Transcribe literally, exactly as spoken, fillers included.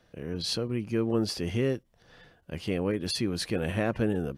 There's so many good ones to hit. I can't wait to see what's going to happen in the